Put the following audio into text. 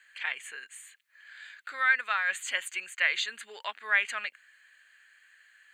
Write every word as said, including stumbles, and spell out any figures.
cases. Coronavirus testing stations will operate on